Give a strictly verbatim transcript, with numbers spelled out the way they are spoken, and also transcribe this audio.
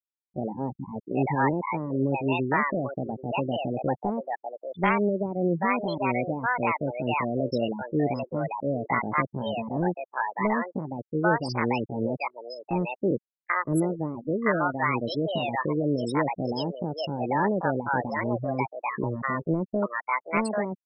اطلاعات از اینترنت و مدیریت ارتباطات داخل کشور و نگرانی‌ها در مورد افزایش کنترل دولتی و قطع ارتباط کاربران با شبکه جهانی اینترنت افزود. اما وعده رانندگی شبکه ملی اطلاعات تا پایان دولت در این حال محقق نشد و